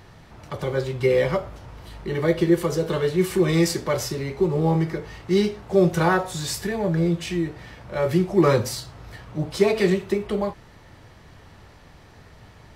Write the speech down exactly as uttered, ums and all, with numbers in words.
através de guerra, ele vai querer fazer através de influência e parceria econômica e contratos extremamente uh, vinculantes. O que é que a gente tem que tomar